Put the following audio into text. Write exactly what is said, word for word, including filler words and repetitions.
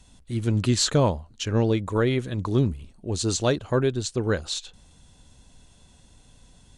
Even Giscard, generally grave and gloomy, was as light-hearted as the rest.